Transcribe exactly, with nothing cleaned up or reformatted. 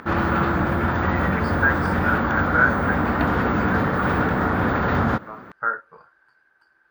Expects another earthquake. From purple.